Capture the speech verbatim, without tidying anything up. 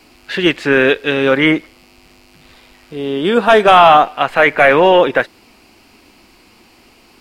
手術より有肺が再開をいたします。